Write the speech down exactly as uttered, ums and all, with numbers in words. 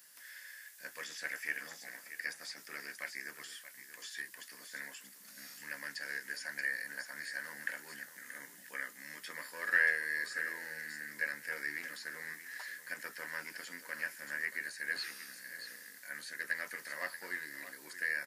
Eh, por eso se refiere, ¿no? Como que a estas alturas del partido, pues, pues sí, pues todos tenemos una mancha de, de sangre en la camisa, ¿no? Un rasguño. Bueno, mucho mejor eh, ser un delantero divino, ser un cantautor maldito es un coñazo, nadie quiere ser eso. Eh, a no ser que tenga otro trabajo y le guste